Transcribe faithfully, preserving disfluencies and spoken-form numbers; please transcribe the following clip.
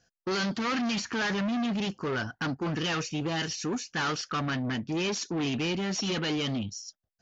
L'entorn és clarament agrícola, amb conreus diversos tals com ametllers, oliveres i avellaners.